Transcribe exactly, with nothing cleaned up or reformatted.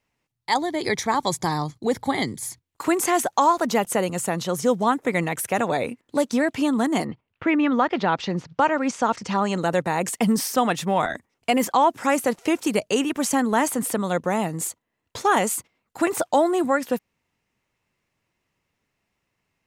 Elevate your travel style with Quince. Quince has all the jet-setting essentials you'll want for your next getaway, like European linen, premium luggage options, buttery soft Italian leather bags, and so much more. And is all priced at fifty to eighty percent less than similar brands. Plus, Quince only works with